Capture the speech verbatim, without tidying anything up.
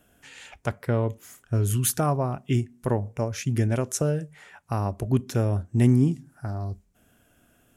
tak zůstává i pro další generace a pokud není